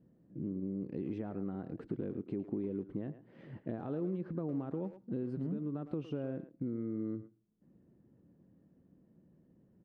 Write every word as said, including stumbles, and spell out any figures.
ziarna, które kiełkuje lub nie. Ale u mnie chyba umarło ze względu na to, że